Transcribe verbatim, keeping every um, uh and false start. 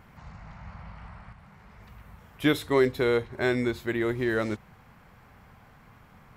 Just going to end this video here on the